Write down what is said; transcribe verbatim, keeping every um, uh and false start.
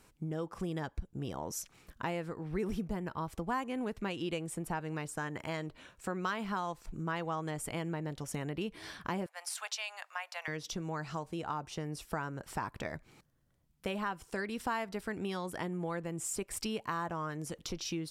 no cleanup meals. I have really been off the wagon with my eating since having my son, and for my health, my wellness, and my mental sanity, I have been switching my dinners to more healthy options from Factor. They have thirty-five different meals and more than sixty add-ons to choose